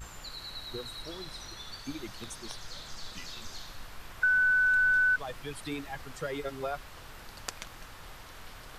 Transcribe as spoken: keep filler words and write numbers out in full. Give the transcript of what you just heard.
They're forced to compete against this season. By fifteen after Trae Young left.